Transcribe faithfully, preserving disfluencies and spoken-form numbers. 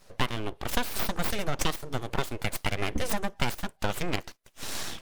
паралелно процес, са съгласили да участват във въпросните експерименти, за да тестват този метод.